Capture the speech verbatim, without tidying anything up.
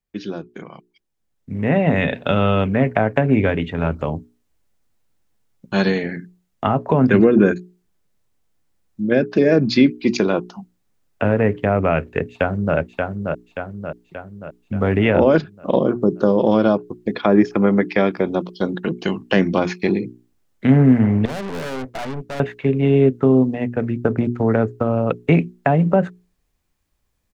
चलाते हो आप? मैं अ, मैं टाटा की गाड़ी चलाता हूँ। अरे, आप कौन सी चलाते जबरदस्त। मैं तो यार जीप की चलाता हूँ। हैं? अरे क्या बात है, शानदार शानदार शानदार शानदार शानदार बढ़िया। और शानदार और शानदार बताओ, और आप अपने खाली समय में क्या करना पसंद करते हो टाइम पास के लिए? हम्म यार टाइम पास के लिए तो मैं कभी कभी थोड़ा सा एक टाइम पास